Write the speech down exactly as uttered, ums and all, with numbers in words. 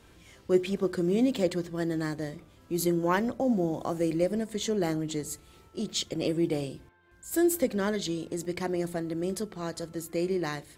where people communicate with one another using one or more of the eleven official languages each and every day. Since technology is becoming a fundamental part of this daily life,